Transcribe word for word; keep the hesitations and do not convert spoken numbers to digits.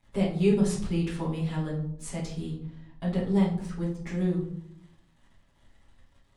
"Then you must plead for me, Helen," said he, and at length withdrew.